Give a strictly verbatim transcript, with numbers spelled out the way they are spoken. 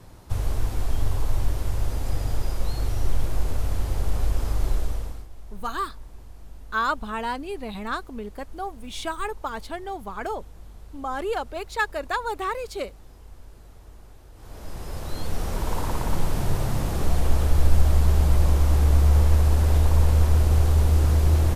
વાહ! આ ભાડાની રહેણાંક મિલકતનો વિશાળ પાછળનો વાડો મારી અપેક્ષા કરતાં વધારે છે.